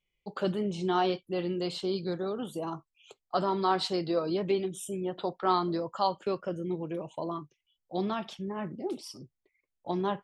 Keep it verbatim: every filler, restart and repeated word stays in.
Bu kadın cinayetlerinde şeyi görüyoruz ya. Adamlar şey diyor ya benimsin ya toprağın diyor. Kalkıyor kadını vuruyor falan. Onlar kimler biliyor musun? Onlar